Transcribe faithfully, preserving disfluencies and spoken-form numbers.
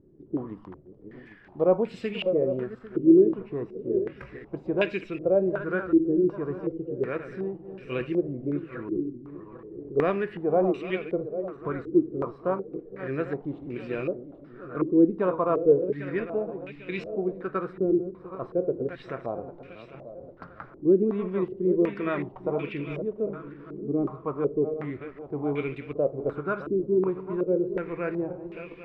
Республики. В рабочем совещании принимает участие председатель Центральной избирательной комиссии Российской Федерации Владимир Евгеньевич Чурин, главный федеральный инспектор по Республике Татарстан Ринат Закирович Мирзиянов, руководитель аппарата президента Республики Татарстан Аскат Ахметович Сафаров. Владимир Евгеньевич прибыл к нам с рабочим визитом в рамках подготовки к выборам депутатов Государственной Думы Федерального собрания.